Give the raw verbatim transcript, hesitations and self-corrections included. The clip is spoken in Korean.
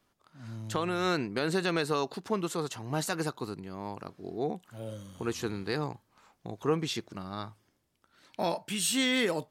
음. 저는 면세점에서 쿠폰도 써서 정말 싸게 샀거든요. 라고 음. 보내주셨는데요. 어, 그런 빚이 있구나. 어, 빚이 어,